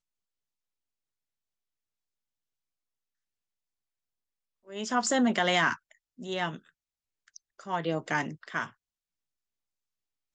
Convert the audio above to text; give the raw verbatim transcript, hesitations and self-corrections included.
อุ้ยชอบเส้นเหมือนกันเลยอ่ะเยี่ยมคอเดียวกันค่ะ